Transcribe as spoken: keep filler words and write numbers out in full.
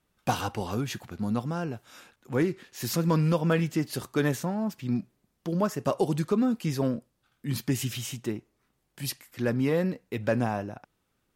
par rapport à eux, je suis complètement normal. Vous voyez, c'est ce sentiment de normalité, de ce reconnaissance. Puis pour moi, c'est pas hors du commun qu'ils ont une spécificité, puisque la mienne est banale.